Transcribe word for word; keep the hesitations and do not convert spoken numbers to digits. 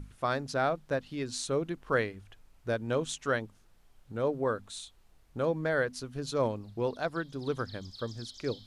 finds out that he is so depraved that no strength, no works, no merits of his own will ever deliver him from his guilt.